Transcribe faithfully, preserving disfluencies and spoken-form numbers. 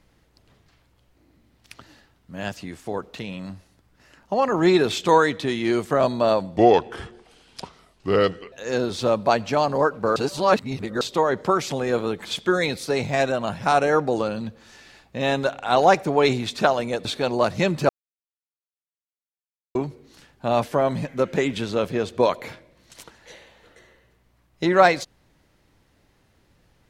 Matthew fourteen. I want to read a story to you from a book that is uh, by John Ortberg. It's like a story personally of an experience they had in a hot air balloon. And I like the way he's telling it. I'm just going to let him tell you uh, from the pages of his book. He writes,